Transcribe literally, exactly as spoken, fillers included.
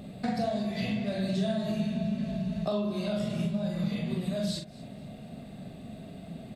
حتى يحب لجاره أو لأخيه ما يحب لنفسه.